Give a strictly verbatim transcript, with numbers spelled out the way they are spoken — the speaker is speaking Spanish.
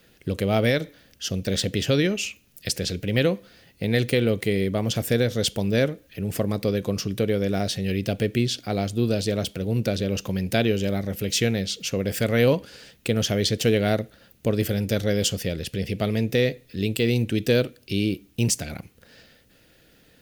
Lo que va a haber son tres episodios, este es el primero, en el que lo que vamos a hacer es responder en un formato de consultorio de la señorita Pepis a las dudas y a las preguntas y a los comentarios y a las reflexiones sobre C R O que nos habéis hecho llegar por diferentes redes sociales, principalmente LinkedIn, Twitter y Instagram.